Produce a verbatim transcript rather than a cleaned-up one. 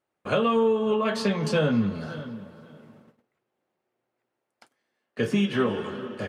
Hello, Lexington. Cathedral.